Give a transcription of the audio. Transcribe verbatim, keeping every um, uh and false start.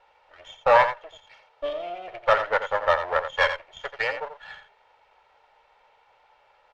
resorts e vitalização da rua sete de setembro.